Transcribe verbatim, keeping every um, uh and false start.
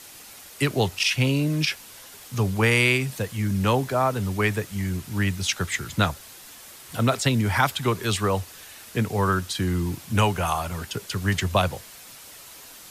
It will change the way that you know God and the way that you read the scriptures. Now, I'm not saying you have to go to Israel in order to know God or to, to read your Bible.